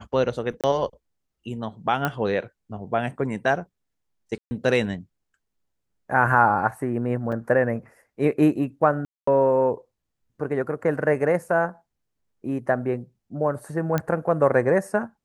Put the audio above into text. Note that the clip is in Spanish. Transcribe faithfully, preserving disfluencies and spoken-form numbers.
poderoso que todo y nos van a joder, nos van a escoñetar, se entrenen. Ajá, así mismo, entrenen. Y, y, y cuando, porque yo creo que él regresa y también, bueno, no sé si muestran cuando regresa